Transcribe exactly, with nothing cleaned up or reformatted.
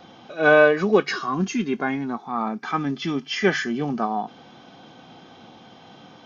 呃，如果长距离搬运的话，他们就确实用到